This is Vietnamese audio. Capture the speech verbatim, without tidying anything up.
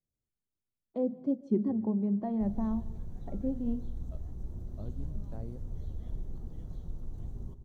Ê, thế chiến thần cồn miền Tây là sao? Tại thế gì? Ở, ở dưới miền Tây á,